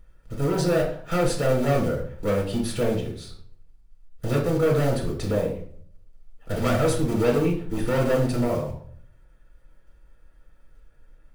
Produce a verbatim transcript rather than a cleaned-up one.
But there is a house down yonder where I keep strangers, and let them go down to it today, and my house will be ready before then tomorrow.